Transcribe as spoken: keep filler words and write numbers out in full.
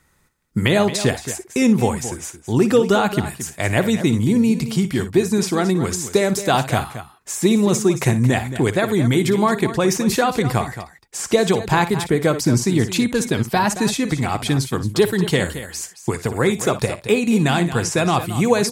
Mail checks, invoices, legal documents, and everything you need to keep your business running with Stamps dot com. Seamlessly connect with every major marketplace and shopping cart. Schedule package pickups and see your cheapest and fastest shipping options from different carriers. With the rates up to eighty-nine percent off U S